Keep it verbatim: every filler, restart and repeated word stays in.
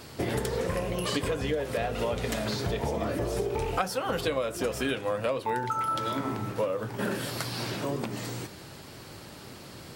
Because you had bad luck and then sticks on it. I still don't understand why that C L C didn't work. That was weird. Whatever.